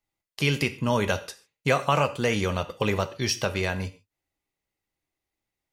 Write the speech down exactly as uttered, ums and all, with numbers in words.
Kiltit noidat ja arat leijonat olivat ystäviäni.